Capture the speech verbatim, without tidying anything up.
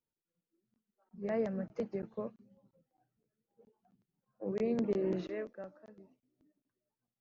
y aya mategeko uwungirije bwa kabiri